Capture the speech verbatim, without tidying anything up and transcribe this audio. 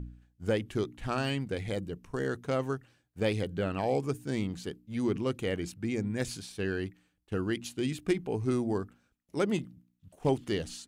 They took time. They had their prayer cover. They had done all the things that you would look at as being necessary to reach these people who were, let me quote this,